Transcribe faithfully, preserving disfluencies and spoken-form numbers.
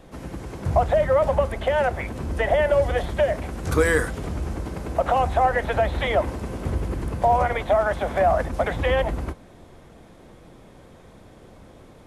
I'll take her up above the canopy, then hand over the stick. Clear. I'll call targets as I see them. All enemy targets are valid. Understand?